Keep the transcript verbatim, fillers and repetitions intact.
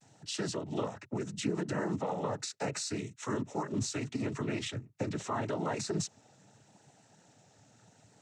Chiseled look with Juvederm Volux X C for important safety information and to find a license.